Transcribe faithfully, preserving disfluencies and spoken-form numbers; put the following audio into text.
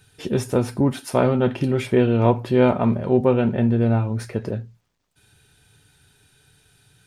ist das gut zweihundert Kilo schwere Raubtier am oberen Ende der Nahrungskette.